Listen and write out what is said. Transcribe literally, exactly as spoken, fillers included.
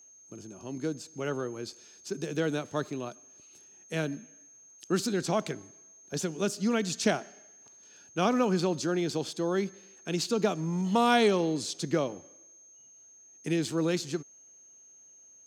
what is it now, Home Goods, whatever it was. So they're in that parking lot. And we're sitting there talking. I said, well, let's, you and I just chat. Now, I don't know his whole journey, his whole story, and he's still got miles to go in his relationship.